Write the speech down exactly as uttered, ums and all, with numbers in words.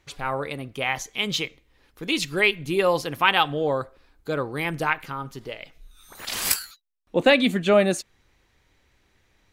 horsepower in a gas engine. For these great deals and to find out more, go to ram dot com today. Well, thank you for joining us.